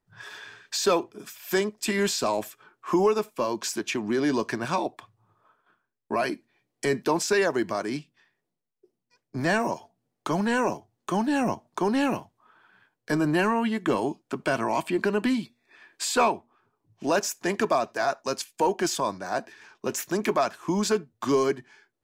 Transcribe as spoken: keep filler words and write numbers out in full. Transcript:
So think to yourself, who are the folks that you're really looking to help, right? And don't say everybody. Narrow. Go narrow. Go narrow. Go narrow. And the narrower you go, the better off you're going to be. So let's think about that. Let's focus on that. Let's think about who's a good